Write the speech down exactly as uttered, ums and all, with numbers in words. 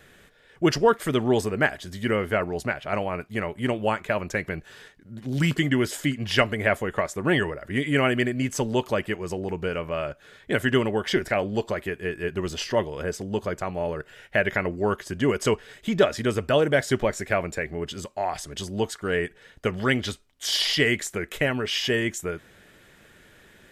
which worked for the rules of the match. You know, if that rules match, I don't want to, you know, you don't want Calvin Tankman leaping to his feet and jumping halfway across the ring or whatever. You, you know what I mean? It needs to look like it was a little bit of a, you know, if you're doing a work shoot, it's got to look like it, it, it. There was a struggle. It has to look like Tom Lawlor had to kind of work to do it. So he does. He does a belly to back suplex to Calvin Tankman, which is awesome. It just looks great. The ring just shakes. The camera shakes. The